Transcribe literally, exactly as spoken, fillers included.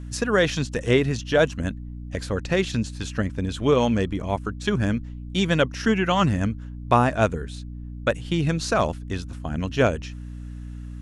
Considerations to aid his judgment, exhortations to strengthen his will may be offered to him, even obtruded on him by others, but he himself is the final judge.